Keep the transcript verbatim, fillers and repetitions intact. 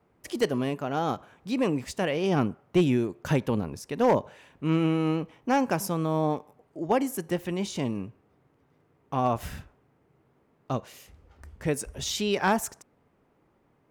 尽きててもええからギブアンドギブしたらええやんっていう回答なんですけど、うーんなんかその What is the definition of oh because she asked